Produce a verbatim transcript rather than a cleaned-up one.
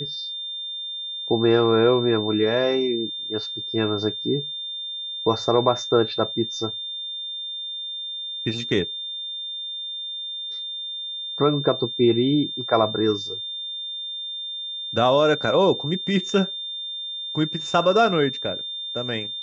Comemos eu, minha mulher e minhas pequenas aqui. Gostaram bastante da pizza. Pizza de quê? Frango catupiry e calabresa. Da hora, cara. Ô, comi pizza. Comi pizza sábado à noite, cara. Também.